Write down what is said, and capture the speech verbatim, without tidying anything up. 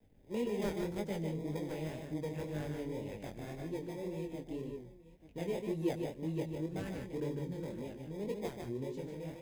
ไม่รู้ว่าคุณเข้าใจในกูตรงไหนอ่ะกูไปทำงานเลยเนี่ยกลับมาน้ำเย็นก็ไม่มีให้กูกินแล้วเนี่ยกูเหยียบเนี่ยกูเหยียบพื้นบ้านเนี่ยกูเดินบนถนนเนี่ยมึงไม่ได้กวาดถูเลยใช่ไหมเนี่ย